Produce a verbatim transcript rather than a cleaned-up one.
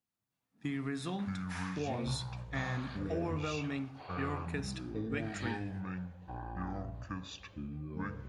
The result was an overwhelming Yorkist victory.